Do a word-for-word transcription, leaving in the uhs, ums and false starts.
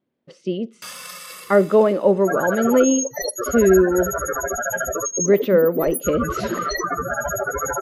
seats are going overwhelmingly to richer white kids.